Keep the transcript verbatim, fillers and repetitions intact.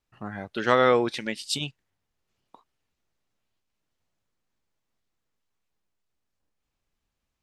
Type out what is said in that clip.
Ah, tu joga Ultimate Team?